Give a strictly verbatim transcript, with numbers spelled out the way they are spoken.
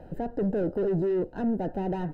Pháp tương tự của e u, Anh và Canada